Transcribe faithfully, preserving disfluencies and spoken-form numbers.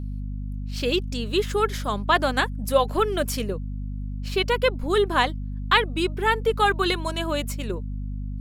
সেই টিভি শোর সম্পাদনা জঘন্য ছিল। সেটাকে ভুলভাল আর বিভ্রান্তিকর বলে মনে হয়েছিল।